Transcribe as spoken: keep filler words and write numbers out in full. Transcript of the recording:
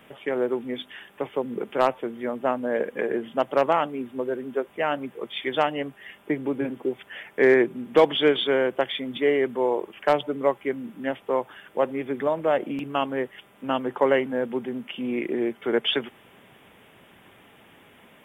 ale również to są prace związane z naprawami, z modernizacjami, z odświeżaniem tych budynków. Dobrze, że tak się dzieje, bo z każdym rokiem miasto ładniej wygląda i mamy, mamy kolejne budynki, które przywrócą